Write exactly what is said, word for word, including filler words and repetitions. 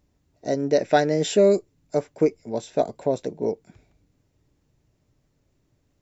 and that financial earthquake was felt across the globe